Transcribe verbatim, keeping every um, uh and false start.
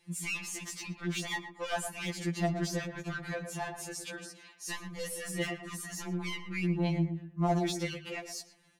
and save sixteen percent plus the extra ten percent with our code Sad Sisters. So this is it. This is a win-win-win. Mother's Day gifts.